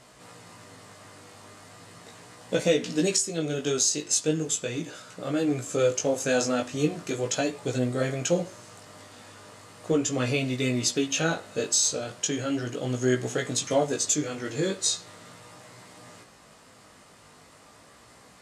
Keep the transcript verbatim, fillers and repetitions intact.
Okay, the next thing I'm going to do is set the spindle speed. I'm aiming for twelve thousand R P M, give or take, with an engraving tool. According to my handy dandy speed chart, that's uh, two hundred on the variable frequency drive, that's two hundred hertz.